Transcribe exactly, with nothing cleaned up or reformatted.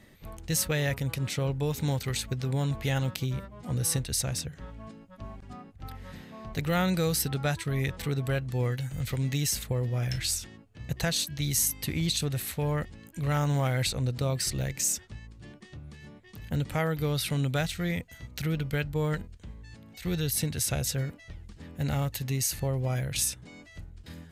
This way I can control both motors with the one piano key on the synthesizer. The ground goes to the battery through the breadboard and from these four wires. Attach these to each of the four ground wires on the dog's legs. And the power goes from the battery, through the breadboard, through the synthesizer and out to these four wires.